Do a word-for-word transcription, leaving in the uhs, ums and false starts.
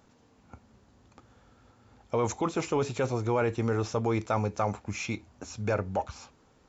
А вы в курсе, что вы сейчас разговариваете между собой и там, и там, включи Sberbox?